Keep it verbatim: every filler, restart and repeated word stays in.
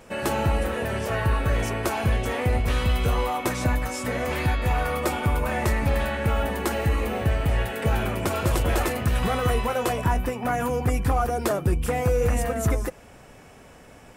I think my homie caught another case, but he skipped it.